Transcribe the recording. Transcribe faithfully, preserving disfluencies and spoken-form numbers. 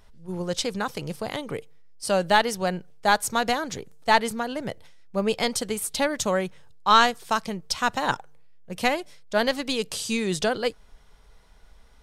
we will achieve nothing if we're angry. So that is when, that's my boundary. That is my limit. When we enter this territory, I fucking tap out, okay? Don't ever be accused. Don't let